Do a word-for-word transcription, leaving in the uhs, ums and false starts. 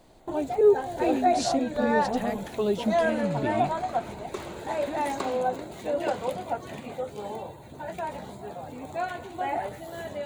Are you being simply as tactful as you can be?